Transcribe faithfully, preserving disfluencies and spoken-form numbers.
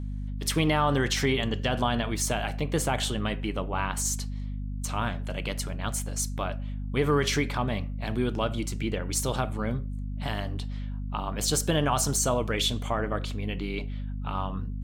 Between now and the retreat and the deadline that we've set, I think this actually might be the last time that I get to announce this, but we have a retreat coming and we would love you to be there. We still have room, and um, it's just been an awesome celebration part of our community. Um,